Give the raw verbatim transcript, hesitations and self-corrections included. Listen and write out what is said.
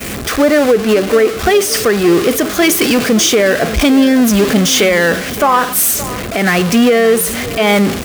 Twitter would be a great place for you. It's a place that you can share opinions, you can share thoughts and ideas, and